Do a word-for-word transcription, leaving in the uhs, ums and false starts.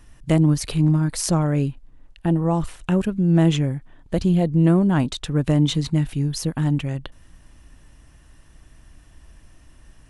Then was King Mark sorry, and wroth out of measure, that he had no knight to revenge his nephew Sir Andred.